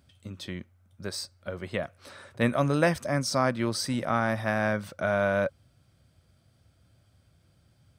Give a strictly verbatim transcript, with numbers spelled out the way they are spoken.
into this over here. Then on the left hand side, you'll see I have uh,